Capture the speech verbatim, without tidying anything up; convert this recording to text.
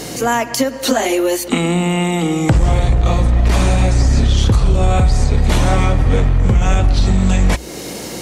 Like to play with mm, rite of passage, classic habit, imagining